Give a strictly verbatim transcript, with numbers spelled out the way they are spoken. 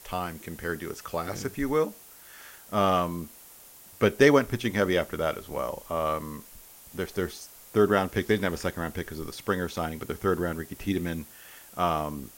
time compared to its class, mm. if you will. Um, but they went pitching heavy after that as well. Um, their, their third round pick, they didn't have a second round pick because of the Springer signing, but their third round, Ricky Tiedemann, um,